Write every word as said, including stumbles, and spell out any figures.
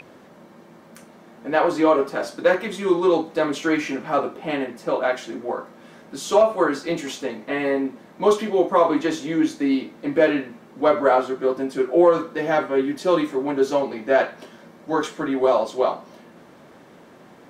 And that was the auto test. But that gives you a little demonstration of how the pan and tilt actually work. The software is interesting, and most people will probably just use the embedded web browser built into it, or they have a utility for Windows only that works pretty well as well.